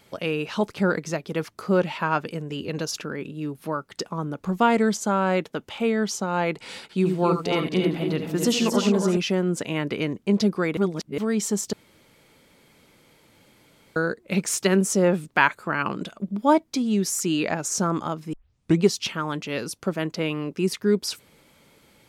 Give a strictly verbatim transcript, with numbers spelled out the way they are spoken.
a healthcare executive could have in the industry. You've worked on the provider side, the payer side. You've, You've worked, worked in independent physician organizations and in integrated delivery systems. Extensive background. What do you see as some of the biggest challenges preventing these groups